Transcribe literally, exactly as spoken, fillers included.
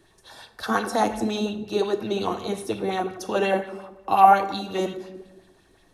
Contact me, get with me on Instagram, Twitter, or even